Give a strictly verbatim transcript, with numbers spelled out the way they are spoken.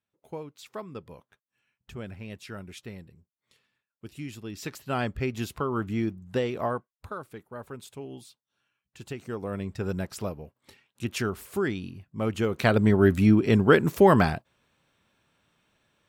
quotes from the book to enhance your understanding. With usually six to nine pages per review, they are perfect reference tools to take your learning to the next level. Get your free Mojo Academy review in written format